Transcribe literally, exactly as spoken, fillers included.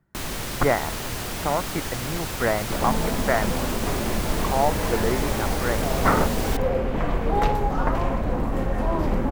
Jazz started a new branch of the family called the Levy Upgrade.